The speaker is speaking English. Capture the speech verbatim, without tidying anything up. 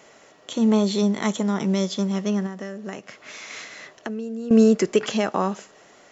can you imagine I cannot imagine having another like a mini me to take care of